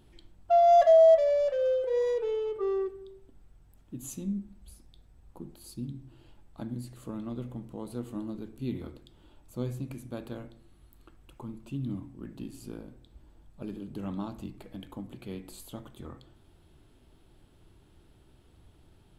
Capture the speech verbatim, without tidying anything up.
It seems could seem a music for another composer for another period, so I think it's better to continue with this uh, a little dramatic and complicated structure.